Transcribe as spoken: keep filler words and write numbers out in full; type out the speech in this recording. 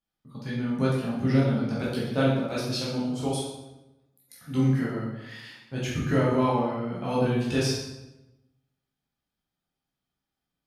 Quand tu as une boîte qui est un peu jeune, heu, tu as pas de capital, tu as pas spécialement de ressources. Donc heu, bah, tu peux qu'avoir, heu, avoir de la vitesse.